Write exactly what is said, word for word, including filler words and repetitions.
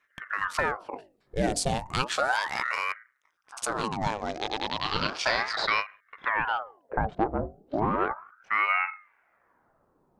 Yeah, so actually, the reason why we're